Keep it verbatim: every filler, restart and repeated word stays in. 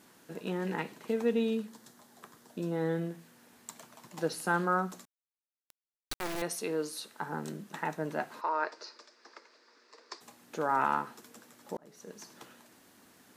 an activity in the summer. And this is um, happens at hot, dry places.